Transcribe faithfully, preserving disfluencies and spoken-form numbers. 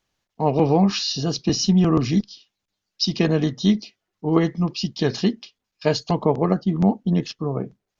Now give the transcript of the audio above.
En revanche, ses aspects sémiologiques, psychanalytiques ou ethnopsychiatriques restent encore relativement inexplorés.